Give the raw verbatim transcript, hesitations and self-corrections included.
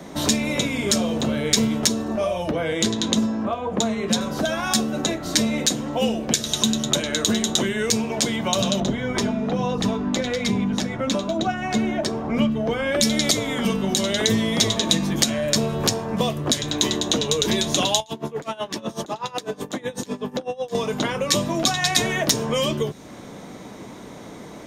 She away, away, away down south of Dixie. Oh, Missus Mary Will Weaver, William was a gay deceiver. Look away, look away, look away to Dixieland. But when he put his arms around the spotted fierce to the forty pounder, look away, look away.